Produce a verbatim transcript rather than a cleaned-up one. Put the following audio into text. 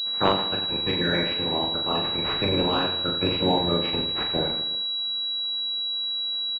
cross-site configuration while devising stimuli for visual motion support.